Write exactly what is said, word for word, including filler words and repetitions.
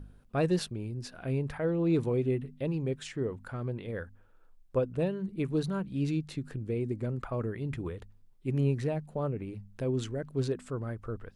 By this means I entirely avoided any mixture of common air, but then it was not easy to convey the gunpowder into it in the exact quantity that was requisite for my purpose.